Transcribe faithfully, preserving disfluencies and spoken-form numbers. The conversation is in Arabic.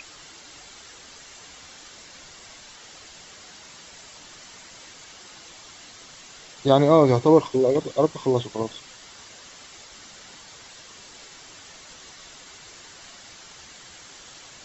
يعني اه يعتبر خل- قربت قربت اخلصه خلاص.